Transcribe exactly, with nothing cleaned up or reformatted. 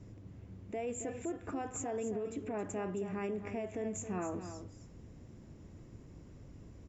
There is a food court selling roti prata behind Catherine's house.